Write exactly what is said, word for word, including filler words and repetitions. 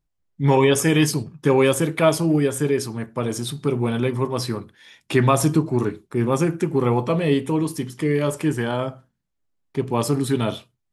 Me voy a hacer eso, te voy a hacer caso, voy a hacer eso, me parece súper buena la información. ¿Qué más se te ocurre? ¿Qué más se te ocurre? Bótame ahí todos los tips que veas que sea, que pueda solucionar.